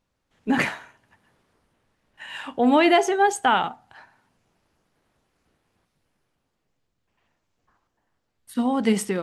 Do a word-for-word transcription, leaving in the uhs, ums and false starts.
なんか思い出しました。そうですよ